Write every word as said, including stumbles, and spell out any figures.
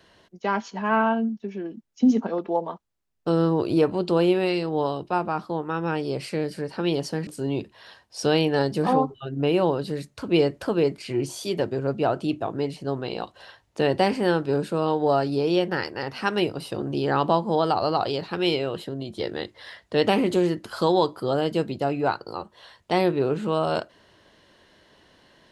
你家其他就是亲戚朋友多吗？嗯，也不多，因为我爸爸和我妈妈也是，就是他们也算是子女，所以呢，就是我哦，没有就是特别特别直系的，比如说表弟表妹这些都没有。对，但是呢，比如说我爷爷奶奶他们有兄弟，然后包括我姥姥姥爷他们也有兄弟姐妹。对，但是就是和我隔的就比较远了。但是比如说